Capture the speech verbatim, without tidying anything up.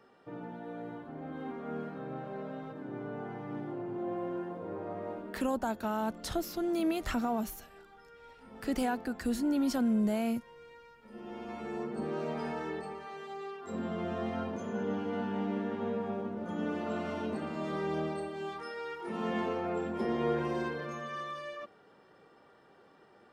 그러다가 첫 손님이 다가왔어요. 그 대학교 교수님이셨는데